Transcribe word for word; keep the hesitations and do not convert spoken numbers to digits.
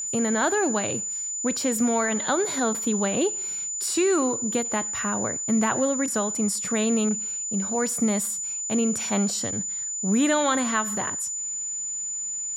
in another way, which is more an unhealthy way, to get that power. And that will result in straining, in hoarseness, and in tension. We don't want to have that.